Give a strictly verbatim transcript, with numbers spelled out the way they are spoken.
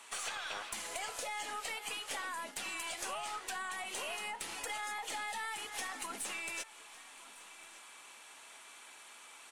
Eu quero ver quem tá aqui no baile pra zarar e pra curtir.